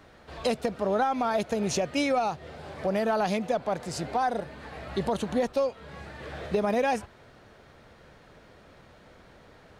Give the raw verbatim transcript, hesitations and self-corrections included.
este programa, esta iniciativa, poner a la gente a participar y por supuesto de manera